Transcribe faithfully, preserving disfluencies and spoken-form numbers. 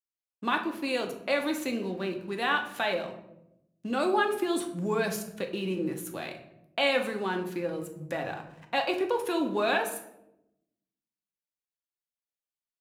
Michael Fields, every single week, without fail. No one feels worse for eating this way. Everyone feels better. If people feel worse,